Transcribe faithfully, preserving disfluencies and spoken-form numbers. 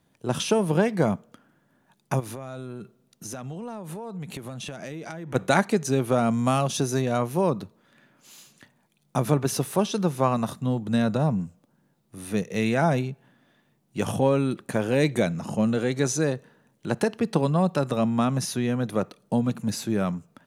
לחשוב, רגע, אבל זה אמור לעבוד, מכיוון שה-איי איי בדק את זה ואמר שזה יעבוד. אבל בסופו של דבר אנחנו בני אדם, ו-איי איי יכול כרגע, נכון לרגע זה, לתת פתרונות עד רמה מסוימת ועד עומק מסוים.